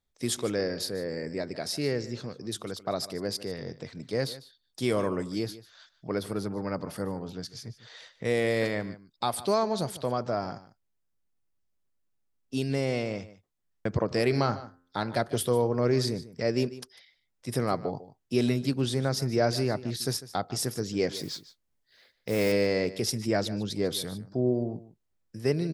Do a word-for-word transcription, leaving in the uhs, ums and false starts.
δύσκολες ε, διαδικασίες, δύσκολες παρασκευές και τεχνικές και ορολογίες. Πολλές φορές δεν μπορούμε να προφέρουμε, όπως λες και εσύ. Ε, αυτό όμως αυτόματα είναι με προτέρημα, αν κάποιος το γνωρίζει. Δηλαδή, τι θέλω να πω. Η ελληνική κουζίνα συνδυάζει απίστευτες, απίστευτες γεύσεις ε, και συνδυασμούς γεύσεων που δεν,